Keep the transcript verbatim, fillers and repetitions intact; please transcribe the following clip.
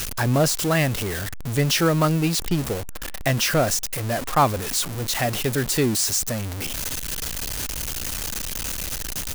I must land here, venture among these people, and trust in that providence which had hitherto sustained me.